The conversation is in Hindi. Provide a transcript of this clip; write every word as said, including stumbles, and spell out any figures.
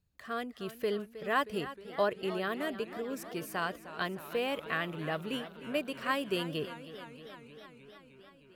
खान की फिल्म राधे और इलियाना डिक्रूज़ के साथ अनफेयर एंड लवली में दिखाई देंगे।